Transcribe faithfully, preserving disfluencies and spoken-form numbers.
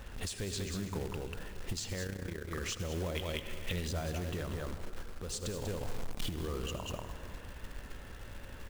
His face is wrinkled, his hair and beard are snow white, and his eyes are dim, but still he rose on.